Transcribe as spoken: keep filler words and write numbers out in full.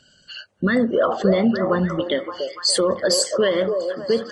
must be of length one meter. So a square with